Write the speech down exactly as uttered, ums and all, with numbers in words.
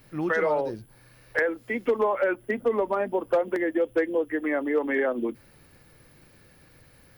Lucho, pero el título, el título más importante que yo tengo es que mis amigos me digan Lucho.